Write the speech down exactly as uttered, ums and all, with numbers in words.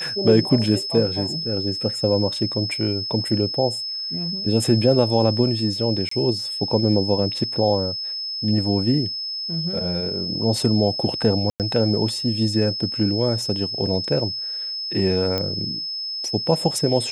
Bah écoute, Honnêtement, c'est pas j'espère, mal. j'espère, j'espère que ça va marcher comme tu, comme tu le penses. Mhm, Déjà, c'est bien d'avoir la bonne vision des choses. Il faut quand même avoir un petit plan euh, niveau vie, mhm, euh, non seulement court terme, moyen terme, mais aussi viser un peu plus loin, c'est-à-dire au long terme. Et euh, faut pas forcément